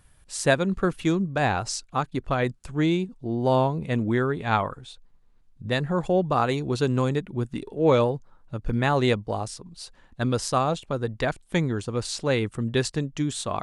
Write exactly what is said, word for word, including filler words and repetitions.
Seven perfumed baths occupied three long and weary hours. Then her whole body was anointed with the oil of pimalia blossoms and massaged by the deft fingers of a slave from distant Dusar.